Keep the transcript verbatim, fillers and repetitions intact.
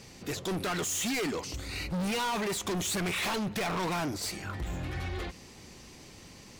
contra los cielos, ni hables con semejante arrogancia.